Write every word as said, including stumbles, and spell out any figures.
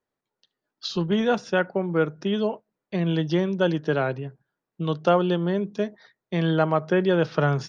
Su vida se ha convertido en leyenda literaria, notablemente en la materia de Francia.